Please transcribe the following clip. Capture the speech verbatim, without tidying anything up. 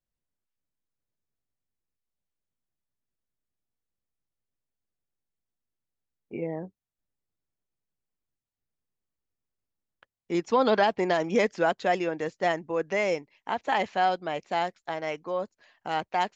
Yeah. It's one other thing I'm yet to actually understand. But then after I filed my tax and I got uh, tax